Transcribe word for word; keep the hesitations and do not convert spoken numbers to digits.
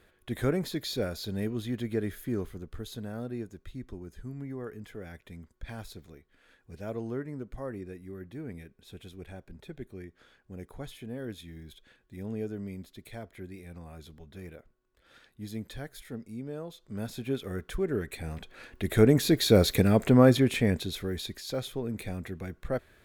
Decoding success enables you to get a feel for the personality of the people with whom you are interacting passively, without alerting the party that you are doing it, such as would happen typically when a questionnaire is used, the only other means to capture the analyzable data. Using text from emails, messages, or a Twitter account, Decoding Success can optimize your chances for a successful encounter by prep.